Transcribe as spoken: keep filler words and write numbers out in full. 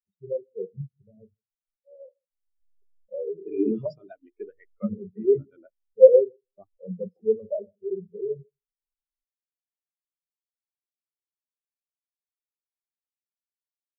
اللي حصل قبل كده هيتكرر تاني ولا لا؟ صح.